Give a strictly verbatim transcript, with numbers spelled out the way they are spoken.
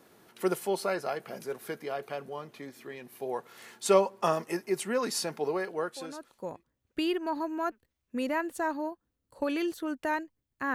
For the full-size iPads, it'll fit the iPad one, two, three, and four. So um, it, it's really simple. The way it works is... Pir Mohammad, Miran Saho, Khalil Sultan,